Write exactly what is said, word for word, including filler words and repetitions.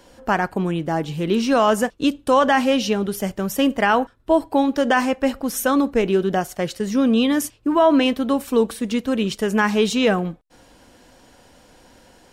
para a comunidade religiosa e toda a região do Sertão Central por conta da repercussão no período das festas juninas e o aumento do fluxo de turistas na região.